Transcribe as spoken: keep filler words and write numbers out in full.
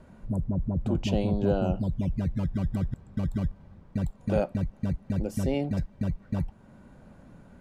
to change uh, the, the scene.